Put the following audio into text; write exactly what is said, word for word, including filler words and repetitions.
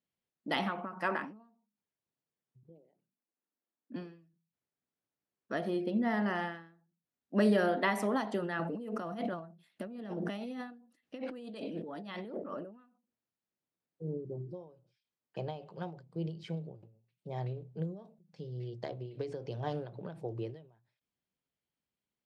Đại học hoặc cao đẳng. Ừm. Vậy thì tính ra là bây giờ đa số là trường nào cũng yêu cầu hết rồi, giống như là một cái, a, cái quy định của nhà nước rồi, đúng không? Ừ, đúng rồi. Cái này cũng là một cái quy định chung của nhà nước, thì tại vì bây giờ tiếng Anh nó cũng là phổ biến rồi mà.